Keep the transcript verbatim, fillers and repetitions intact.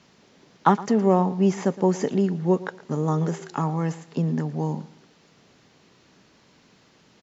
After all, we supposedly work the longest hours in the world.